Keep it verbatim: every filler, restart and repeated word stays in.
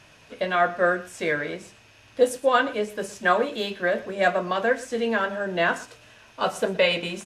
in our bird series. This one is the snowy egret. We have a mother sitting on her nest of some babies.